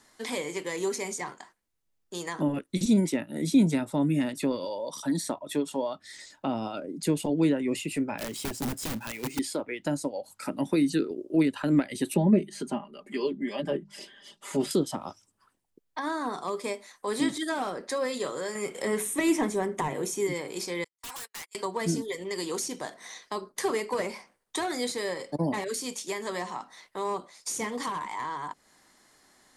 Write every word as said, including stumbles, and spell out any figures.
配的这个优先项的。你呢？呃，硬件硬件方面就很少，就是说，呃，就是说为了游戏去买一些什么键盘、游戏设备，但是我可能会就为他买一些装备，是这样的，比如里面的服饰啥。啊 ，OK， 我就知道周围有的呃非常喜欢打游戏的一些人，他会买那个外星人的那个游戏本，然后特别贵，专门就是打游戏体验特别好，然后显卡呀。